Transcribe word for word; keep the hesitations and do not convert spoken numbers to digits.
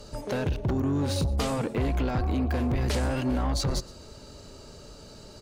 सत्तर पुरुष और एक लाख इक्यानवे हजार नौ सौ